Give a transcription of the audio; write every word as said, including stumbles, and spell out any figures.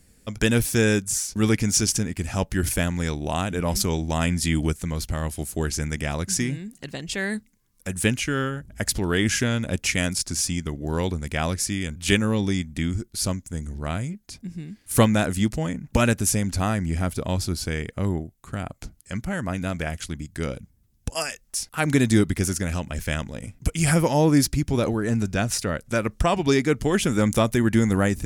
benefits, really consistent. It can help your family a lot. It mm-hmm. also aligns you with the most powerful force in the galaxy. Mm-hmm. Adventure. Adventure, exploration, a chance to see the world and the galaxy and generally do something right mm-hmm. from that viewpoint. But at the same time, you have to also say, oh, crap, Empire might not actually be good. But I'm going to do it because it's going to help my family. But you have all these people that were in the Death Star that probably a good portion of them thought they were doing the right thing.